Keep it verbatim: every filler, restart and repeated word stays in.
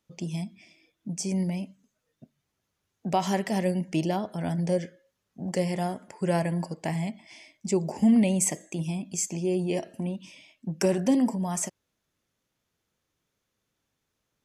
होती हैं जिनमें बाहर का रंग पीला और अंदर गहरा भूरा रंग होता है, जो घूम नहीं सकती हैं, इसलिए ये अपनी गर्दन घुमा सक